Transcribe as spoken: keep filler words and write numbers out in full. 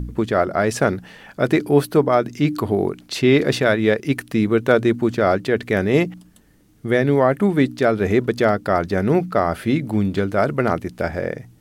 ਭੂਚਾਲ ਆਏ ਸਨ ਅਤੇ ਉਸ ਤੋਂ ਬਾਅਦ ਇੱਕ ਹੋਰ ਛੇ ਅਸ਼ਾਰੀਆ ਇੱਕ ਤੀਬਰਤਾ ਦੇ ਭੂਚਾਲ ਝਟਕਿਆਂ ਨੇ ਵੈਨੂਆਟੂ ਵਿੱਚ ਚੱਲ ਰਹੇ ਬਚਾਅ ਕਾਰਜਾਂ ਨੂੰ ਕਾਫੀ ਗੁੰਝਲਦਾਰ ਬਣਾ ਦਿੱਤਾ ਹੈ।